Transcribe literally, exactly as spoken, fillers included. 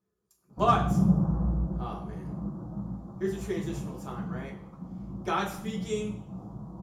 But, oh man, here's a transitional time, right? God's speaking,